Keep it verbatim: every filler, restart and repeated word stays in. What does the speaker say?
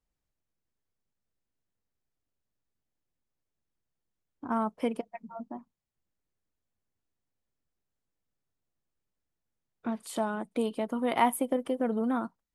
हाँ, फिर क्या करना होता है? अच्छा ठीक है, तो फिर ऐसे करके कर दूँ ना?